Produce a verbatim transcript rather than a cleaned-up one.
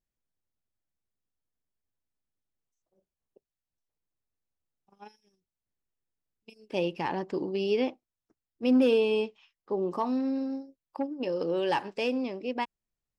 À, mình thấy khá là thú vị đấy. Mình thì cũng không không nhớ lắm tên những cái bài